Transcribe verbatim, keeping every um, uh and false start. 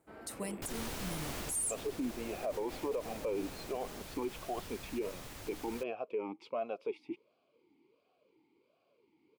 twenty minutes. Versuchen Sie Herausforderungen bei so, solch großen Tieren. Der Bomber hat ja zweihundertsechzig